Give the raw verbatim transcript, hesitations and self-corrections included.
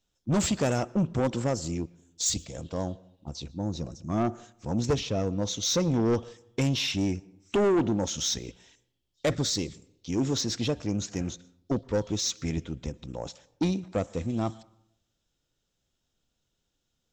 Não ficará um ponto vazio sequer. Então, amados irmãos e amadas irmãs, vamos deixar o nosso Senhor encher todo o nosso ser. É possível que eu e vocês que já cremos temos o próprio Espírito dentro de nós. E, para terminar,